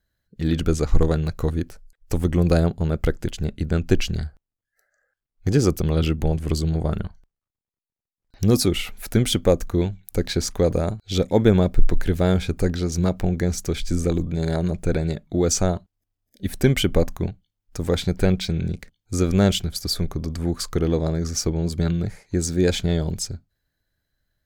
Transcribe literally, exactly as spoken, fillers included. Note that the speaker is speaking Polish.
i liczbę zachorowań na COVID, to wyglądają one praktycznie identycznie. Gdzie zatem leży błąd w rozumowaniu? No cóż, w tym przypadku tak się składa, że obie mapy pokrywają się także z mapą gęstości zaludnienia na terenie U S A. I w tym przypadku to właśnie ten czynnik, zewnętrzny w stosunku do dwóch skorelowanych ze sobą zmiennych, jest wyjaśniający.